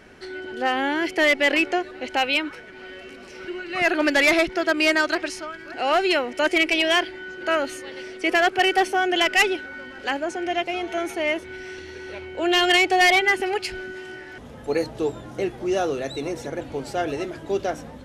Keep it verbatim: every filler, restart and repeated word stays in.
La, esta de perrito, está bien. ¿Tú le recomendarías esto también a otras personas? Obvio, todos tienen que ayudar, todos. Si estas dos perritas son de la calle, las dos son de la calle, entonces una, un granito de arena hace mucho. Por esto, el cuidado y la tenencia responsable de mascotas